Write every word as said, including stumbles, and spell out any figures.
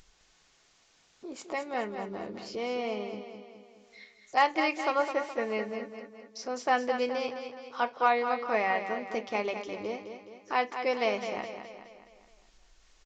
İstemiyorum ben öyle bir şey. Ben direkt sana seslenirdim. Sonra sen de beni akvaryuma koyardın, tekerlekli bir. Artık öyle yaşardık.